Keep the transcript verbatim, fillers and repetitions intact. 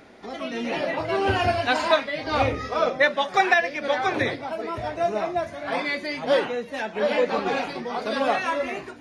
బొక్కుంది దానికి బొక్కుంది